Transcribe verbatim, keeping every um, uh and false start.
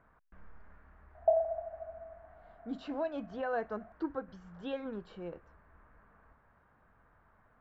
Ничего не делает, он тупо бездельничает.